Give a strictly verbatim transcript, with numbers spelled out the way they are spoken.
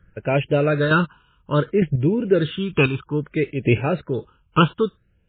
प्रकाश डाला गया और इस दूरदर्शी टेलीस्कोप के इतिहास को प्रस्तुत